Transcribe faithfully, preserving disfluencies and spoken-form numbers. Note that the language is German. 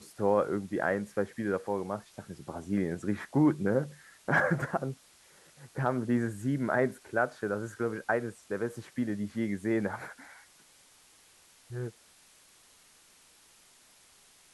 Tor irgendwie ein, zwei Spiele davor gemacht. Ich dachte mir so, Brasilien ist richtig gut, ne? Dann kam diese sieben eins Klatsche. Das ist, glaube ich, eines der besten Spiele, die ich je gesehen habe.